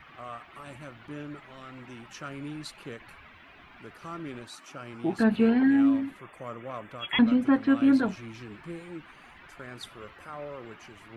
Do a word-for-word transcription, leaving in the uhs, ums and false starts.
Uh, I have been on the Chinese kick, the communist Chinese kick now for quite a while. I'm talking about the demise of Xi Jinping, transfer of power, which is